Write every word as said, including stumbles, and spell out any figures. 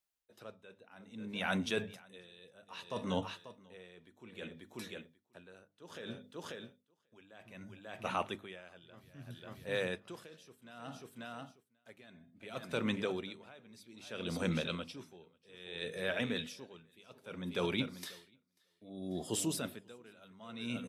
اتردد عن اني عن جد احتضنه بكل قلب بكل قلب. هلا تخل تخل ولكن ولكن رح اعطيكم اياها هلا هلا تخل شفناه شفناه اجين باكثر من دوري، وهاي بالنسبه لي شغله مهمه لما تشوفوا عمل شغل في اكثر من دوري، وخصوصا في الدوري الالماني